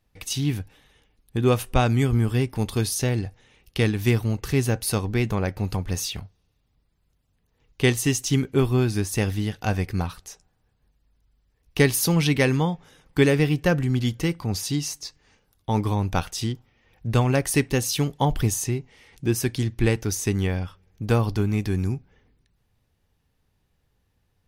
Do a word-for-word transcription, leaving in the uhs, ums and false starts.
actives ne doivent pas murmurer contre celles qu'elles verront très absorbées dans la contemplation. Qu'elles s'estiment heureuses de servir avec Marthe. Qu'elles songent également que la véritable humilité consiste, en grande partie, dans l'acceptation empressée de ce qu'il plaît au Seigneur d'ordonner de nous,